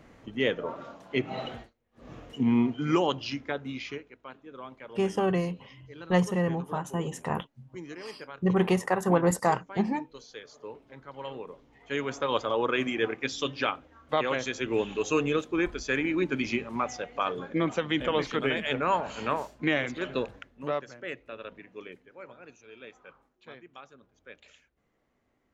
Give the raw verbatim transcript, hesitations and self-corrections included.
di dietro, e mh, logica dice che parte dietro anche a Roma. Que es sobre la historia de Mufasa y Scar. De por qué Scar se vuelve Scar. Uh-huh. Quinto sesto è un capolavoro. Cioè io questa cosa la vorrei dire perché so già Vabbè. che oggi sei secondo, sogni lo scudetto e se arrivi quinto dici ammazza e palle. Non si è vinto lo scudetto. Eh no, no. Niente. Lo scudetto non ti aspetta, tra virgolette. Poi magari succede l'Ester, cioè. ma di base non ti aspetta.